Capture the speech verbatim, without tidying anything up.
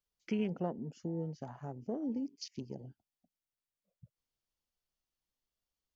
Stienklompen soenen se har wol lyts fiele.